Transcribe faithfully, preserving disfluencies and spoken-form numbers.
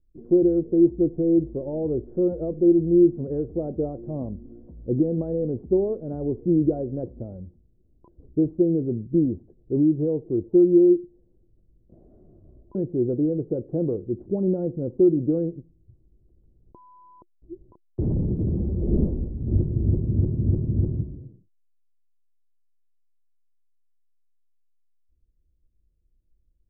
Twitter, Facebook page for all the current updated news from air slat dot com. Again, my name is Thor, and I will see you guys next time. This thing is a beast. It retails for thirty-eight at the end of September, the twenty-ninth and the thirtieth during